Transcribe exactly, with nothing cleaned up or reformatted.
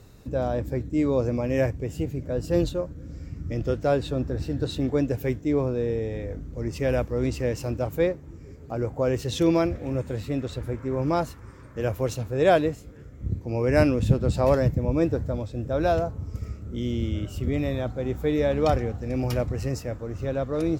Efectivos de manera específica al censo. En total son trescientos cincuenta efectivos de Policía de la provincia de Santa Fe, a los cuales se suman unos trescientos efectivos más de las fuerzas federales. Como verán, nosotros ahora en este momento estamos en Tablada, y si bien en la periferia del barrio tenemos la presencia de la Policía de la provincia,